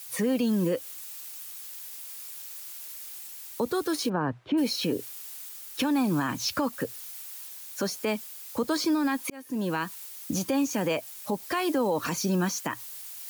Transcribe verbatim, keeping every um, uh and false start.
ツーリング。おととしは九州、去年は四国、そして今年の夏休みは自転車で北海道を走りました。